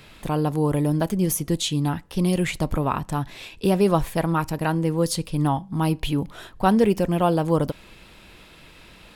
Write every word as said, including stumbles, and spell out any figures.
tra il lavoro e le ondate di ossitocina che ne ero uscita provata e avevo affermato a grande voce che no, mai più. Quando ritornerò al lavoro